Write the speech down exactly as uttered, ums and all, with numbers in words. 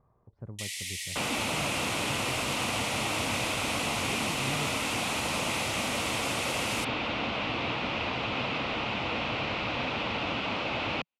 obserwować sobie te...